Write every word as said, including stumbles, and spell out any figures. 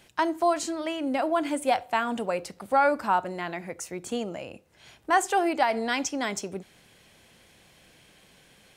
Unfortunately, no one has yet found a way to grow carbon nanohooks routinely. Mastrol, who died in nineteen ninety, would